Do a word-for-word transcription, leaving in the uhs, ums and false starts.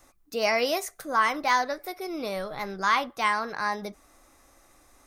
Darius climbed out of the canoe and lied down on the